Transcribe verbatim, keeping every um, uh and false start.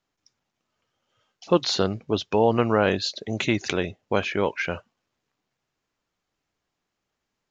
Hudson was born and raised in Keighley, West Yorkshire.